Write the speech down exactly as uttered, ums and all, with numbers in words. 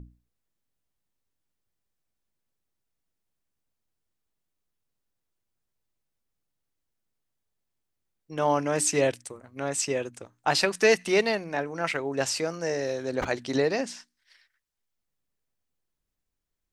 No, no es cierto, no es cierto. ¿Allá ustedes tienen alguna regulación de, de los alquileres?